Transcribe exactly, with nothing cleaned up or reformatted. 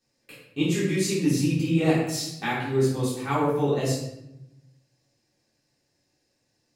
Introducing the Z D X, Acura's most powerful S U V.